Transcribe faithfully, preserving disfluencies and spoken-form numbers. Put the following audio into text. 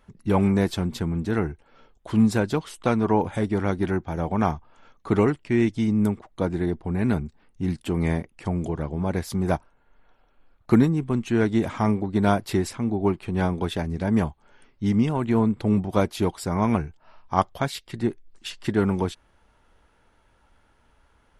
영내 전체 문제를 군사적 수단으로 해결하기를 바라거나 그럴 계획이 있는 국가들에게 보내는 일종의 경고라고 말했습니다. 그는 이번 조약이 한국이나 제삼국을 겨냥한 것이 아니라며 이미 어려운 동북아 지역 상황을 악화시키려, 시키려는 것이